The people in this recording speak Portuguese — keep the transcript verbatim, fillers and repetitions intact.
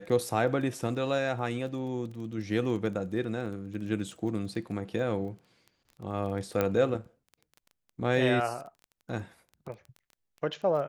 que eu saiba, a Lissandra ela é a rainha do, do, do gelo verdadeiro, né? O gelo, gelo escuro, não sei como é que é o, a história dela. É Mas. a... É. Pode falar.